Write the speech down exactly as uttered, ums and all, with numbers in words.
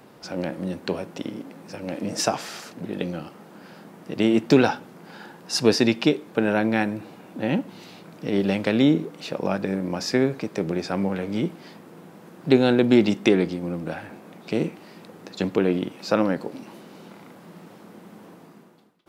sangat menyentuh hati, sangat insaf bila dengar. Jadi itulah sedikit penerangan. Eh? Jadi lain kali insya-Allah ada masa kita boleh sambung lagi dengan lebih detail lagi mudah-mudahan. Okey, kita jumpa lagi. Assalamualaikum.